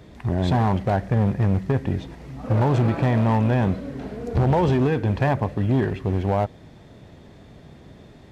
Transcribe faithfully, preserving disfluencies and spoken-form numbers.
right. sounds back then in the fifties. And Mosey became known then. Well, Mosey lived in Tampa for years with his wife.